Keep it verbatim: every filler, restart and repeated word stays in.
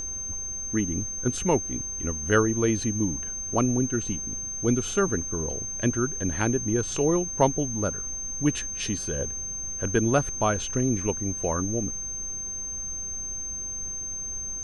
reading and smoking in a very lazy mood one winter's evening, when the servant girl entered and handed me a soiled, crumpled letter, which, she said, had been left by a strange-looking foreign woman.